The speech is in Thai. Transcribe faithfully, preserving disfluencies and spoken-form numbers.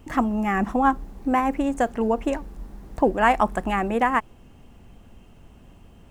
ทำงานเพราะว่าแม่พี่จะรู้ว่าพี่ถูกไล่ออกจากงานไม่ได้